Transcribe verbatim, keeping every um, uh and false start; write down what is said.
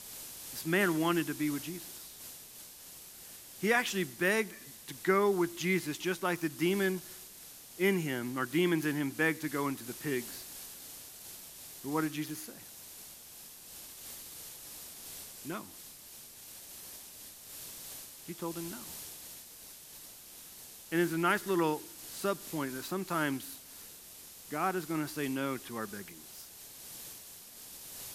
This man wanted to be with Jesus. He actually begged to go with Jesus, just like the demon in him, or demons in him, begged to go into the pigs. But what did Jesus say? No. He told him no. And it's a nice little sub-point that sometimes God is going to say no to our beggings.